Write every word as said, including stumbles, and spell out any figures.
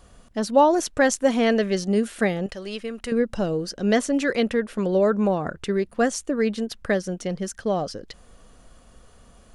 As Wallace pressed the hand of his new friend to leave him to repose, a messenger entered from Lord Mar to request the regent's presence in his closet.